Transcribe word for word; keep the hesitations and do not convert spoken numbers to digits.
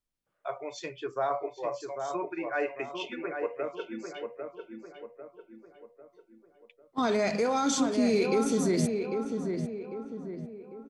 a conscientizar a população sobre a efetiva importância do Olha, eu acho que esse exercício